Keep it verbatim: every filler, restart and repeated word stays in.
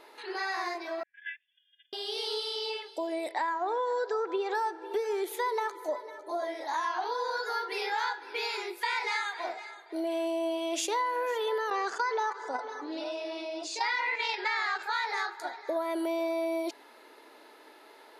قل أعوذ برب الفلق قل أعوذ برب الفلق من شر ما خلق من شر ما خلق ومن